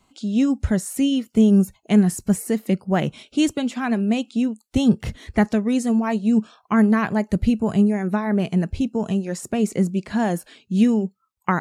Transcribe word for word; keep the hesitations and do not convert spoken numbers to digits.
you perceive things in a specific way. He's been trying to make you think that the reason why you are not like the people in your environment and the people in your space is because you are